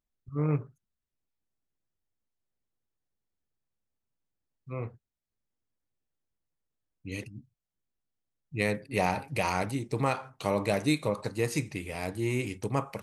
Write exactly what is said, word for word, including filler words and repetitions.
Hmm, hmm. Ya, ya, ya gaji itu mah kalau gaji kalau kerja sih digaji itu mah per